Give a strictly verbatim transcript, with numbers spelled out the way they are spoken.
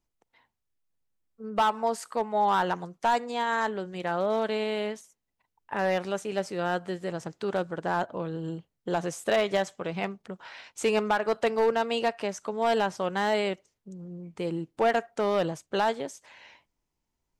Vamos como a la montaña, a los miradores, a ver así la ciudad desde las alturas, ¿verdad? O el- las estrellas, por ejemplo. Sin embargo, tengo una amiga que es como de la zona de, mm, del puerto, de las playas,